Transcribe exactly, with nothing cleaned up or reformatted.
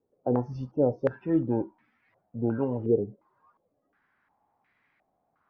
a nécessité un cercueil de de long environ.